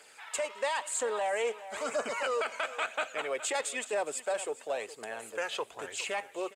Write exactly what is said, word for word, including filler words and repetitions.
Take that, Sir Larry. Anyway, checks used to have a special place, man. Special place. The checkbook